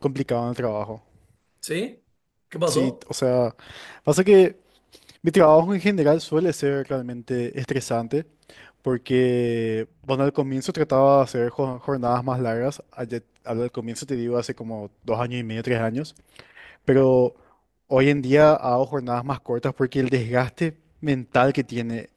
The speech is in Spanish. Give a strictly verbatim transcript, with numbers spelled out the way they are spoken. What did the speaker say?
complicado en el trabajo. ¿Sí? ¿Qué Sí, pasó? o sea, pasa que mi trabajo en general suele ser realmente estresante porque, bueno, al comienzo trataba de hacer jo- jornadas más largas. Ayer- Al al comienzo te digo hace como dos años y medio, tres años, pero hoy en día hago jornadas más cortas porque el desgaste mental que tiene